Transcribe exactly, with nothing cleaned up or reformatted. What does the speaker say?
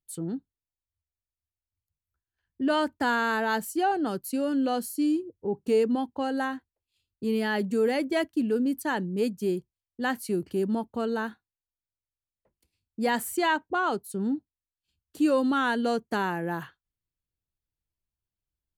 ọ̀tún. Lọ tààrà sí ọ̀nà tí ó ń lọ sí òkè Mọ́kọ́lá. Ìrìnàjò rẹ jẹ́ kìlómítà méje láti òkè Mọ́kọ́lá. Yà sí apá ọ̀tún kí o máa lọ tààrà.